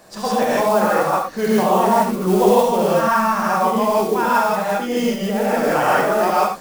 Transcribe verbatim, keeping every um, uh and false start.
ชอบแต่ข้ออะไรครับคือตอนแรกรู้ว่าเปิดห้าครับมีความแฮปปี้มีแฮปปี้หลายๆนะครับ